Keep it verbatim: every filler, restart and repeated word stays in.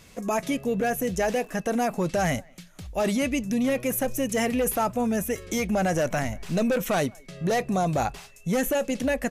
बाकी कोबरा से ज़्यादा खतरनाक होता है और ये भी दुनिया के सबसे जहरीले सांपों में से एक माना जाता है। Number five, black Mamba. यह सांप इतना